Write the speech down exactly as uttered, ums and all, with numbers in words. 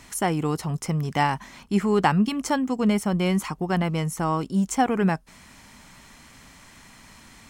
사이로 정체입니다. 이후 남김천 부근에서는 사고가 나면서 이 차로를 막